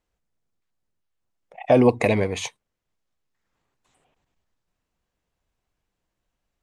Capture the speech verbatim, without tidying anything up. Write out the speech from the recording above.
حلو الكلام يا باشا.